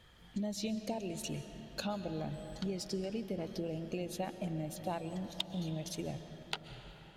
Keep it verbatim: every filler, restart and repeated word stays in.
Nació en Carlisle, Cumberland, y estudió literatura inglesa en la Stirling Universidad.